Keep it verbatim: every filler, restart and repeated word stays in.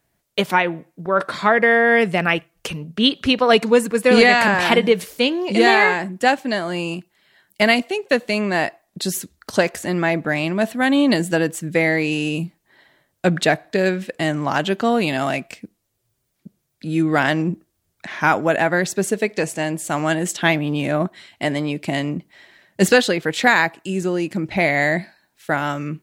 if I work harder, then I can beat people? Like, was was there like yeah. a competitive thing in yeah, there? Yeah, definitely. And I think the thing that just clicks in my brain with running is that it's very objective and logical. You know, like you run how whatever specific distance, someone is timing you, and then you can, especially for track, easily compare from